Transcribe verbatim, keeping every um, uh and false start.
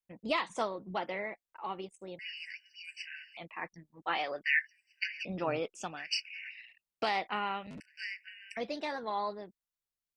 Yeah, so weather obviously impact and why I live enjoy it so much. But um I think out of all the